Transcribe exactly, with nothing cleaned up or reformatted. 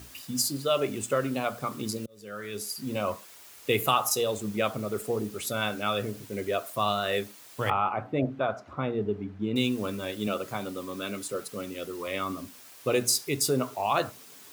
pieces of it. You're starting to have companies in those areas, you know, they thought sales would be up another forty percent. Now they think they're going to be up five. Right. Uh, I think that's kind of the beginning when the, you know, the kind of the momentum starts going the other way on them. But it's it's an odd